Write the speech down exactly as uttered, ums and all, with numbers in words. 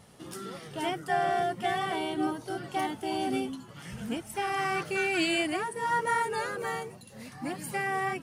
كتوكا موتوكاتيري نفسك يا زمان من نفسك